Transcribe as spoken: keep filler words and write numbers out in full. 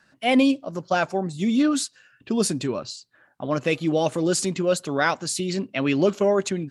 any of the platforms you use to listen to us. I want to thank you all for listening to us throughout the season, and we look forward to